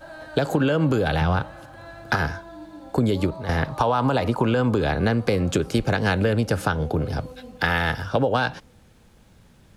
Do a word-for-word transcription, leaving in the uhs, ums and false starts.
แล้วคุณเริ่มเบื่อแล้วอะอ่ะคุณอย่าหยุดนะฮะเพราะว่าเมื่อไหร่ที่คุณเริ่มเบื่อนั่นเป็นจุดที่พนักงานเริ่มที่จะฟังคุณครับอ่าเขาบอกว่า